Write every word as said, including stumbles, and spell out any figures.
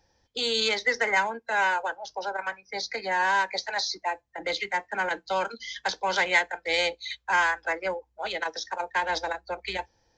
I és des d'allà on bueno, es posa de manifest que hi ha aquesta necessitat. També és veritat que en l'entorn es posa ja també en relleu, no? Hi ha altres cavalcades de l'entorn que ja